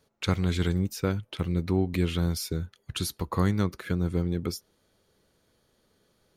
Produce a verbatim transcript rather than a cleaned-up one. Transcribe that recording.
Czarne źrenice, czarne długie rzęsy, oczy spokojne, utkwione we mnie bez